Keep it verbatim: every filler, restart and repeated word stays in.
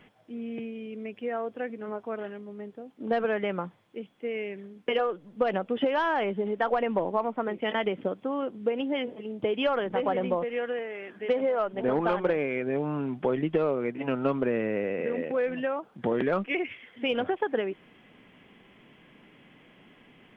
y me queda otra que no me acuerdo en el momento. No hay problema. Este, Pero, bueno, tu llegada es desde Tacuarembó, vamos a mencionar eso. Tú venís desde el interior de Tacuarembó. Desde el interior de... de ¿Desde dónde? De un nombre, de un pueblito que tiene un nombre... De un pueblo. ¿Pueblo? ¿Qué? Sí, no seas atrevido.